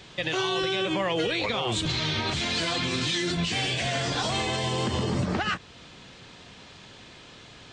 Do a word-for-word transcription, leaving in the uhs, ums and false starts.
Get it all together for a week off. W K L O